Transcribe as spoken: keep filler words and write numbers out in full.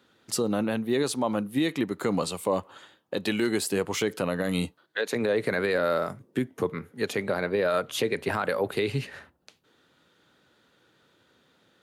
Han, han virker som om, han virkelig bekymrer sig for, at det lykkes, det her projekt, han er gang i. Jeg tænker ikke, han er ved at bygge på dem. Jeg tænker, han er ved at tjekke, at de har det okay.